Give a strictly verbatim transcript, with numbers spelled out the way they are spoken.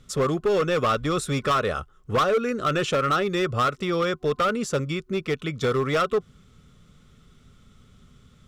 સ્વરૂપો અને વાદ્યો સ્વીકાર્યા. વાયોલિન અને શરણાઈને ભારતીયોએ પોતાની સંગીતની કેટલીક જરૂરિયાતો